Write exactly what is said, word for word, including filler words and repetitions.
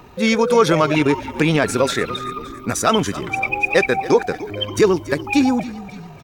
И его тоже могли бы принять за волшебника. На самом же деле, этот доктор делал такие